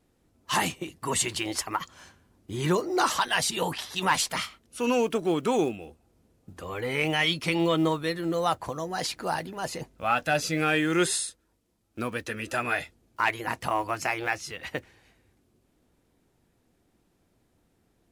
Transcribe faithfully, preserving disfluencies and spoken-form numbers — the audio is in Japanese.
はい、ご主人様。いろんな話を聞きました。その男をどう思う？奴隷が意見を述べるのは好ましくありません。私が許す。述べてみたまえ。ありがとうございます。